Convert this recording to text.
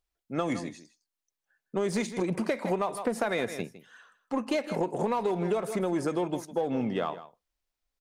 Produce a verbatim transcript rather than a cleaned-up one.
Não existe. Não existe. E porquê é que o Ronaldo... Se pensarem assim, porquê é que o Ronaldo é o melhor finalizador do futebol mundial?